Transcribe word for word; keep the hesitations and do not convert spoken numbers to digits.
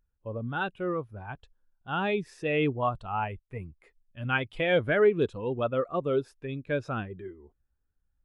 For the matter of that, I say what I think, and I care very little whether others think as I do."